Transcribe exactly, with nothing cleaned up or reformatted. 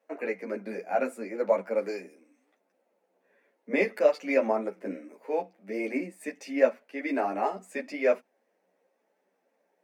கிடைக்கும் என்று அரசு எதிர்பார்க்கிறது. மேற்கு ஆஸ்திரேலியா மாநிலத்தின் ஹோப் வேலி, சிட்டி ஆஃப் கிவினானா, சிட்டி ஆஃப்